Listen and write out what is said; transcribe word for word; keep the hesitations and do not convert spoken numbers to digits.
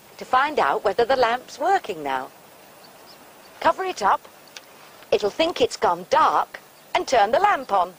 to find out whether the lamp's working now. Cover it up. It'll think it's gone dark and turn the lamp on.